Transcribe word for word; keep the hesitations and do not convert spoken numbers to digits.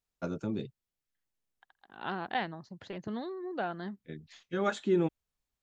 também. Ah, é, não, cem por cento não, não dá, né? É. Eu acho que não.